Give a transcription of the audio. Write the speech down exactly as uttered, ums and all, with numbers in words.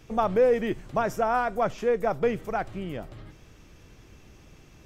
Meire, mas a água chega bem fraquinha.